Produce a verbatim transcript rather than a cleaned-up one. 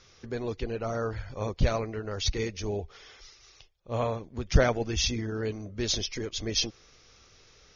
We've been looking at our uh, calendar and our schedule uh, with travel this year and business trips, mission